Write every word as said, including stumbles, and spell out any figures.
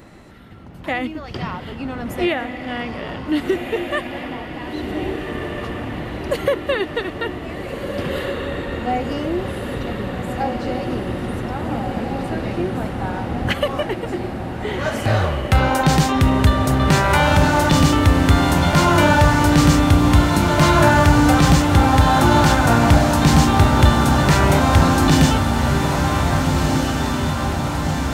Okay. I don't mean it like that, but you know what I'm saying? Yeah, I get it. Leggings? Oh, jeggings. Oh, it's so cute like that. Let's go.